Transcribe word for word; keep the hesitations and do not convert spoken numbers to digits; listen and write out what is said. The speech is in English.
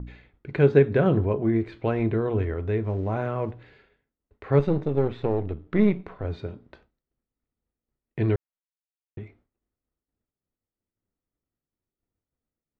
Because they've done what we explained earlier. They've allowed the presence of their soul to be present in their body.